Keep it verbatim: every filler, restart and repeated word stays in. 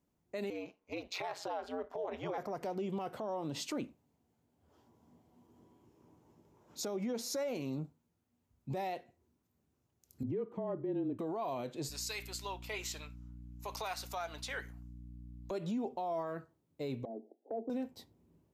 And he, he chastised the reporter. You act like I leave my car on the street. So you're saying that your car being in the garage is the safest location for classified material. But you are a vice president